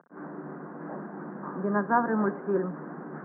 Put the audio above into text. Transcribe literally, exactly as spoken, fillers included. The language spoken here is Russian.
динозавры мультфильм